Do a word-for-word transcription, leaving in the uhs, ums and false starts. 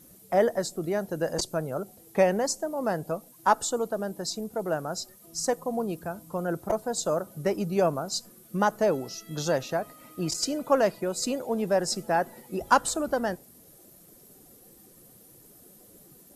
el estudiante de español que en este momento, absolutamente sin problemas, se comunica con el profesor de idiomas, Mateusz Grzesiak, y sin colegio, sin universidad, y absolutamente